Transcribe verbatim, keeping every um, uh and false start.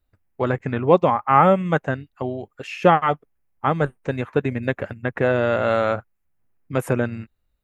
ولكن الوضع عامة أو الشعب عامة يقتدي منك أنك مثلا